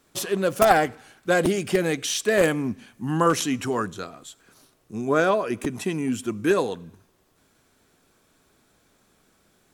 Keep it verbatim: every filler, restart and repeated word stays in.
in the fact that he can extend mercy towards us? Well, it continues to build.